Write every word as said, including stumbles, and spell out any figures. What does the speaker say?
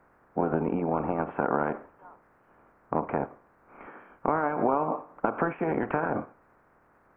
with an E one handset, right? Okay. All right, well, I appreciate your time.